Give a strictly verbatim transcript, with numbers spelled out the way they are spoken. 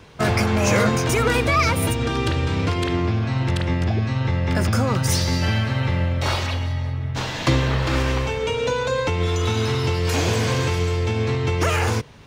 Sure. Do my best. Of course.